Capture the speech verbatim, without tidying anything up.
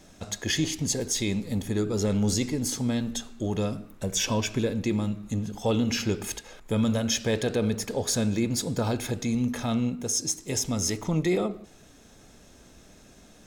Geschichten zu erzählen, entweder über sein Musikinstrument oder als Schauspieler, indem man in Rollen schlüpft. Wenn man dann später damit auch seinen Lebensunterhalt verdienen kann, das ist erstmal sekundär.